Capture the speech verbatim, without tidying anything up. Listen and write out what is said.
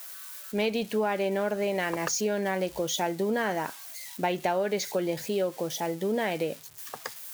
Merituaren Ordena Nazionaleko zalduna da, baita Ohorezko Legioko zalduna ere.